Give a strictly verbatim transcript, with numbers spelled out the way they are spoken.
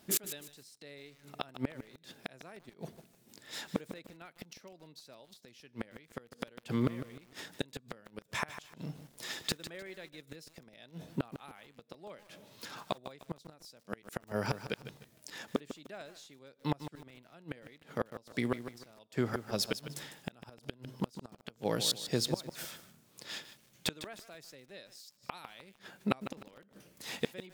for them to stay unmarried, as I do. But if they cannot control themselves, they should marry, for it's better to marry than to burn with passion. To the married I give this command, not I, but the Lord. A wife must not separate from her husband. But if she does, she must remain unmarried, or else be reconciled to her husband, and a husband must not divorce his wife. To the rest I say this, I, not the Lord, if any